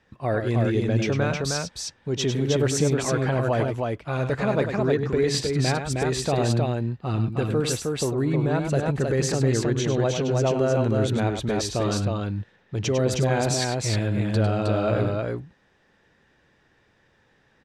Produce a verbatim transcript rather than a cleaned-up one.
are in are the in adventure, the adventure maps, maps, which if you've ever seen are kind of like, like uh, they're kind of like grid-based maps based on um, the first three maps. I think are based on the original Legend of Zelda, and then there's maps based on Majora's Mask and.